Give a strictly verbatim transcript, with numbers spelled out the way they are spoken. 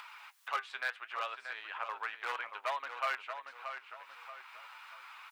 Coach Sinets, would you rather see have a rebuilding development coach?